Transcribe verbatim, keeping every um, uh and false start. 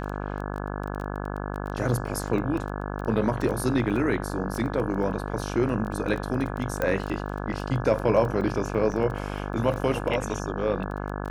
Ja, das passt voll gut. Und dann macht die auch sinnige Lyrics so und singt darüber und das passt schön und so Elektronik-Beats, ey, ich, ich, ich geek da voll ab, wenn ich das höre so. Es macht voll Spaß, das zu hören.